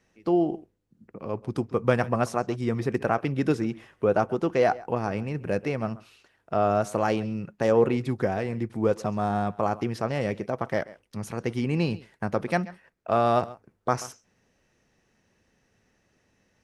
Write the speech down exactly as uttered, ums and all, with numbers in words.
Itu uh, butuh ba- banyak banget strategi yang bisa diterapin gitu sih. Buat aku tuh kayak wah ini berarti emang uh, selain teori juga yang dibuat sama pelatih misalnya ya kita pakai strategi ini nih. Nah, tapi kan uh, pas